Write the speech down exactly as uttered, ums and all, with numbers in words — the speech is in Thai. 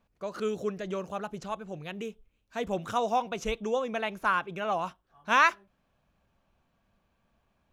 ก็คือคุณจะโยนความรับผิดชอบให้ผมงั้นดิให้ผมเข้าห้องไปเช็คดูว่ามีแมลงสาบอีกแล้วเหรอฮะ